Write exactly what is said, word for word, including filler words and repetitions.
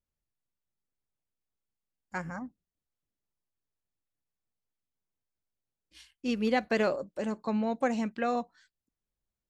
Ajá. Y mira, pero, pero como, por ejemplo,